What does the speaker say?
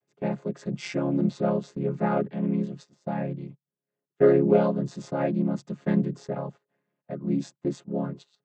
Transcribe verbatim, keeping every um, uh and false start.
Catholics had shown themselves the avowed enemies of society. Very well, then society must defend itself, at least this once.